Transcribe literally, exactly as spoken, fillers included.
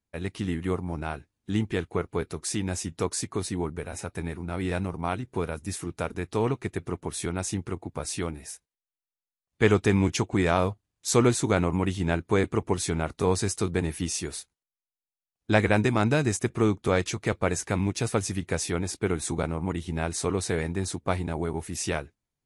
el equilibrio hormonal, limpia el cuerpo de toxinas y tóxicos y volverás a tener una vida normal y podrás disfrutar de todo lo que te proporciona sin preocupaciones. Pero ten mucho cuidado, solo el Suganorm original puede proporcionar todos estos beneficios. La gran demanda de este producto ha hecho que aparezcan muchas falsificaciones, pero el Suganorm original solo se vende en su página web oficial.